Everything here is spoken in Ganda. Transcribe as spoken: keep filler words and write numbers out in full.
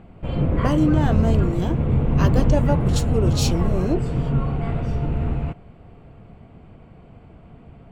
balina amannya agatava ku kikolo kimu